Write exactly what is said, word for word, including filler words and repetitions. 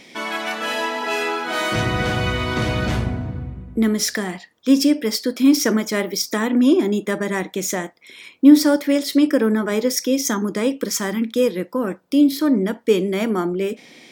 नमस्कार, लीजिए प्रस्तुत हैं समाचार विस्तार में अनीता बरार के साथ। न्यू साउथ वेल्स में कोरोना वायरस के सामुदायिक प्रसारण के रिकॉर्ड तीन सौ नब्बे नए मामले